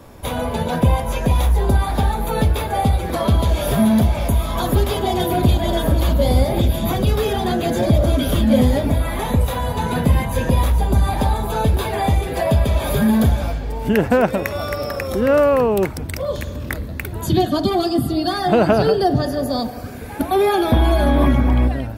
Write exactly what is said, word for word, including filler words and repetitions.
집에 가도록 하겠습니다. 여러분 추운데 봐주셔서 너무 너무 너무